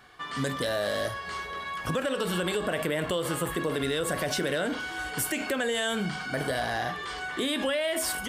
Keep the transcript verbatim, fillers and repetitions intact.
Compártelo con sus amigos para que vean todos esos tipos de videos acá chiverón. Stick Camaleón, ¿verdad? Y pues